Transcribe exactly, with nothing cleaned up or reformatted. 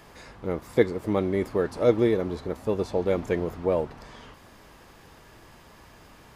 I'm going to fix it from underneath where it's ugly, and I'm just going to fill this whole damn thing with weld.